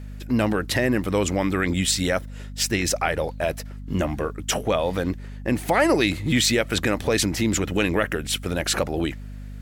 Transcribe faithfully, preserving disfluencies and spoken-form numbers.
number ten. And for those wondering, U C F stays idle at number twelve. And, and finally, U C F is going to play some teams with winning records for the next couple of weeks.